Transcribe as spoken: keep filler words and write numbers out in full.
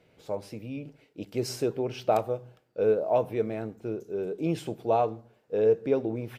construção civil e que esse setor estava, obviamente, insuflado pelo investimento